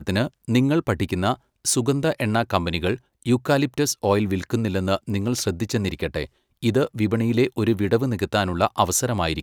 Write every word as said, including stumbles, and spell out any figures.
ഉദാഹരണത്തിന്, നിങ്ങൾ പഠിക്കുന്ന സുഗന്ധ എണ്ണ കമ്പനികൾ യൂക്കാലിപ്റ്റസ് ഓയിൽ വിൽക്കുന്നില്ലെന്ന് നിങ്ങൾ ശ്രദ്ധിച്ചെന്നിരിക്കട്ടെ, ഇത് വിപണിയിലെ ഒരു വിടവ് നികത്താനുള്ള അവസരമായിരിക്കാം.